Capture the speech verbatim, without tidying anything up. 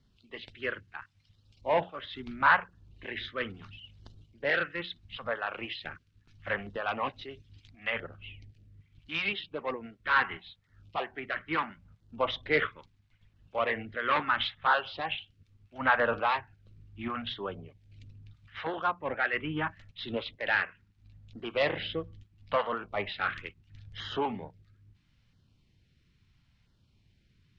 despierta, ojos sin mar, risueños, verdes sobre la risa, frente a la noche, negros, iris de voluntades, palpitación, bosquejo, por entre lomas falsas, una verdad y un sueño. Fuga por galería sin esperar, diverso todo el paisaje, sumo,